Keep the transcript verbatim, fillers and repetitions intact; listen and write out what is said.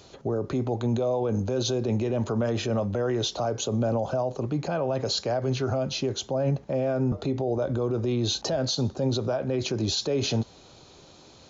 where people can go and visit and get information on various types of mental health. It'll be kind of like a scavenger hunt, she explained, and people that go to these tents and things of that nature, these stations,